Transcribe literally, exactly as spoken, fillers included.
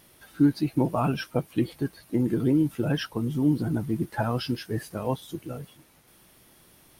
Fühlt sich moralisch verpflichtet, den geringen Fleischkonsum seiner vegetarischen Schwester auszugleichen.